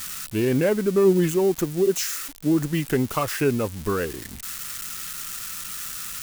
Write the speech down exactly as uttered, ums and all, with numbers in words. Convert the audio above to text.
the inevitable result of which would be concussion of brain.